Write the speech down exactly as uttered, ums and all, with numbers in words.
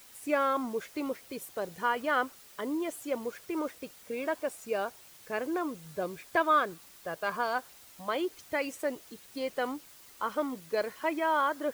अस्यां मुष्टिमुष्टिस्पर्धायाम् अन्यस्य मुष्टिमुष्टिक्रीडकस्य कर्णं दंष्टवान्। ततः मैक् टैसन् इत्येतम् अहं गर्हया दृष्टवान्।